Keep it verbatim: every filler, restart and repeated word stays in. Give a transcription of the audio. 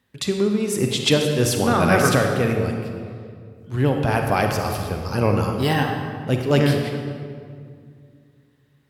two movies. It's just this one no, that never. I start getting like real bad vibes off of him. I don't know. Yeah. Like like yeah.